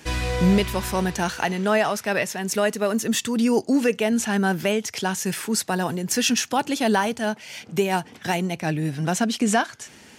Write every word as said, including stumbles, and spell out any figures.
Mittwochvormittag, eine neue Ausgabe S W R eins Leute. Bei uns im Studio Uwe Gensheimer, Weltklasse-Fußballer und inzwischen sportlicher Leiter der Rhein-Neckar-Löwen. Was habe ich gesagt?